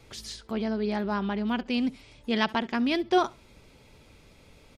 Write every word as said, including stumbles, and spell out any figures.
Collado Villalba, Mario Martín. Y el aparcamiento